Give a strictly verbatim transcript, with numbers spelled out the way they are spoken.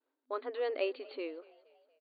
one hundred eighty-two.